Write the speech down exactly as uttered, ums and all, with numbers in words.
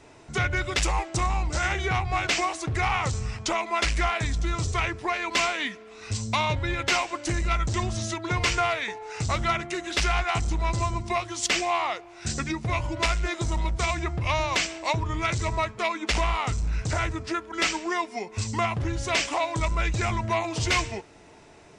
That nigga talk to him, hell yeah, I might bust a guy. Talk about the guy, he still stay prayer made. Uh, me and Double T gotta do some lemonade. I gotta kick a shout out to my motherfucking squad. If you fuck with my niggas, I'ma throw you, uh, over the lake, I might throw you pod. Have you dripping in the river. Mouthpiece so cold, I make yellow bone silver.